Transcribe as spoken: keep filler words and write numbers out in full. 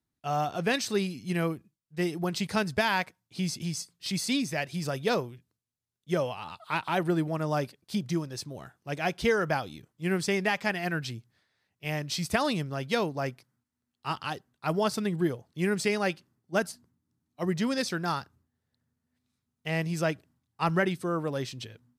uh, eventually, you know, they, when she comes back, he's, he's, she sees that he's like, yo, yo, I, I really want to like keep doing this more. Like, I care about you. You know what I'm saying? That kind of energy. And she's telling him like, yo, like, I, I, I want something real. You know what I'm saying? Like, let's, are we doing this or not? And he's like, I'm ready for a relationship.